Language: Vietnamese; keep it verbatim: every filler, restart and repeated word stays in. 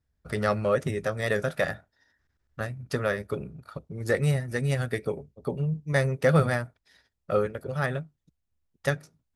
Cái nhóm mới thì tao nghe được tất cả. Đấy chung là cũng không- dễ nghe, dễ nghe hơn cái cũ, cũng mang kéo hồi hoang. Ừ, nó cũng hay lắm. Chắc